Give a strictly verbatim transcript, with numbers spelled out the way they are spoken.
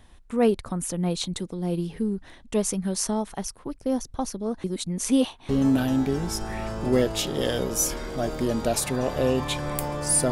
great consternation to the lady who, dressing herself as quickly as possible, the nineties, which is like the industrial age. So